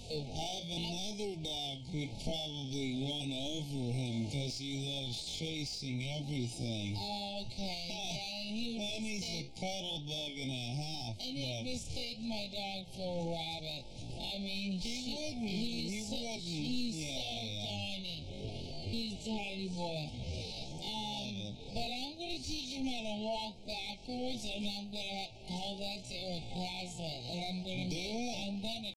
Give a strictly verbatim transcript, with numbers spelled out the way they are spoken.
have another dog who'd probably run over him because he loves chasing everything. Oh, okay. Yeah, and he would and he's a puddle bug and a half. And he'd mistake my dog for a rabbit. I mean, he she, wouldn't. He's he so, wouldn't. He's yeah, so yeah. tiny. He's a tiny boy. Um, but I'm going to teach him how to walk backwards, and I'm going to hold that to a Caslett, and I'm going to make, I'm going to